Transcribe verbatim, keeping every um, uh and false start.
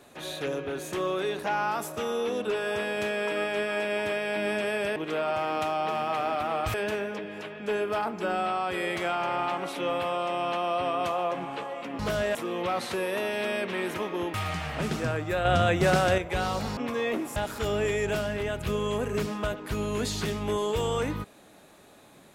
שבסוי חסטורי בוודאי גם שם מה יעשו השם יזבובו איי איי איי גם ניסחוי ראי הדבורים מקושים מוי